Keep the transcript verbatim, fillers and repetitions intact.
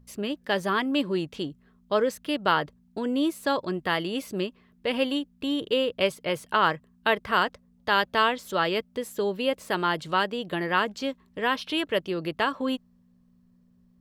में कज़ान में हुई थी और उसके बाद उन्नीस सौ उनतालीस में पहली T A S S R अर्थात तातार स्वायत्त सोवियत समाजवादी गणराज्य राष्ट्रीय प्रतियोगिता हुई।